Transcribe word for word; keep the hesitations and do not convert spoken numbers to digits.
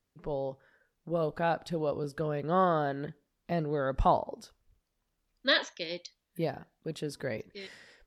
people woke up to what was going on and were appalled. That's good. Yeah, which is great.